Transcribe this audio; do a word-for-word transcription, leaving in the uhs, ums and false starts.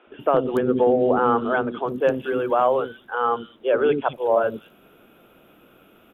started to win the ball um, around the contest really well, and um, yeah, really capitalised.